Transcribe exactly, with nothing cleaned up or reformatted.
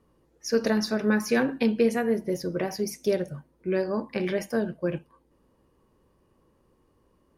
Su transformación empieza desde su brazo izquierdo, luego el resto del cuerpo.